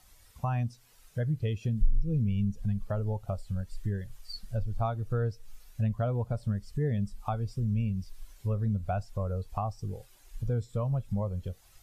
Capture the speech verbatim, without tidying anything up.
Clients' reputation usually means an incredible customer experience. As photographers, an incredible customer experience obviously means delivering the best photos possible, but there's so much more than just